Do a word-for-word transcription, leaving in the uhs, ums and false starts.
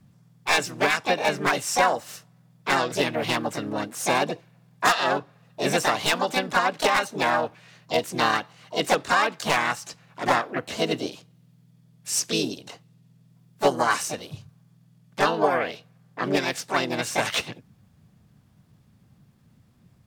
As rapid as myself, Alexander Hamilton once said. Uh-oh, is this a Hamilton podcast? No, it's not. It's a podcast about rapidity, speed, velocity. Don't worry, I'm going to explain in a second.